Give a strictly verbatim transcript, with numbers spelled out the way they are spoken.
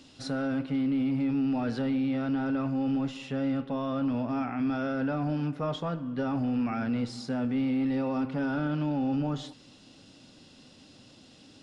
مساكنهم وزين لهم الشيطان أعمالهم فصدهم عن السبيل وكانوا مستقيمين